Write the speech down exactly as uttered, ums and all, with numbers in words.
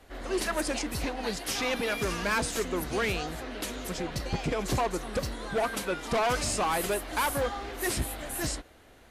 At least ever since she became women's champion after Master of the Ring, when she became part of the walk of the dark side. But after this, this